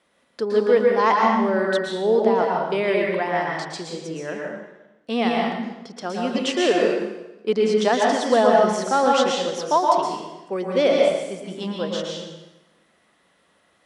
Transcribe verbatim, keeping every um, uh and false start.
Deliberate Latin words rolled out very grand to his ear, and, to tell you the truth, it is just as well his scholarship was faulty, for this is the English.